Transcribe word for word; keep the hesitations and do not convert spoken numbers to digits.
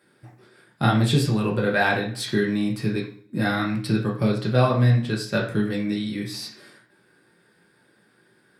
Um, it's just a little bit of added scrutiny to the um, to the proposed development, just approving the use.